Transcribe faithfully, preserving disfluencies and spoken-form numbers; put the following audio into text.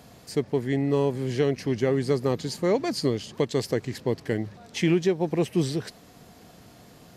Powinno wziąć udział i zaznaczyć swoją obecność podczas takich spotkań. Ci ludzie po prostu z